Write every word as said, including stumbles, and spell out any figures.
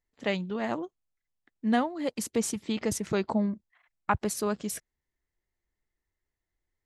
traindo ela. Não especifica se foi com a pessoa que